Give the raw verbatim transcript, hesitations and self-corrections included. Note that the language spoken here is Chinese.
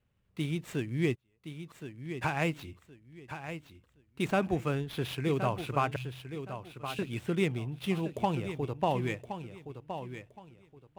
第一次逾越节，第一次逾越太埃及，太埃及。第三部分是十六到十八章，是十六到十八章，是以色列民进入旷野后的抱怨，旷野后的抱怨。